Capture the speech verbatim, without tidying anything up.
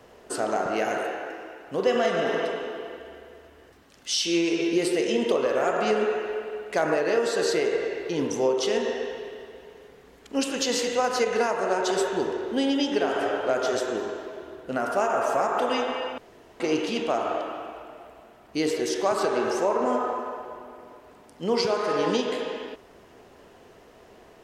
salariale. Nu de mai mult. Și este intolerabil ca mereu să se invoce, nu știu ce situație gravă la acest club. Nu e nimic grav la acest club. În afara faptului că echipa este scoasă din formă, nu joacă nimic,